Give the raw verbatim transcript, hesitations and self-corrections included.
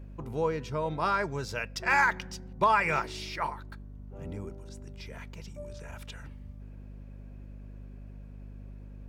voyage home, I was attacked by a shark. I knew it was the jacket he was after.